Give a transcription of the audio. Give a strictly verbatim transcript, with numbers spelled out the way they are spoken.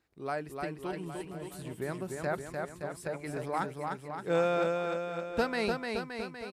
Lá eles lá têm eles todos os pontos de venda, certo? certo, certo, certo segue eles lá. lá, lá, lá. Uh, também, também, também.